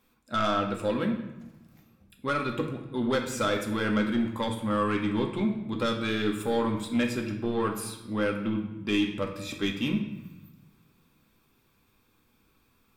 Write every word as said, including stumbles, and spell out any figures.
are the following. Where are the top websites where my dream customer already go to? What are the forums, message boards, where do they participate in?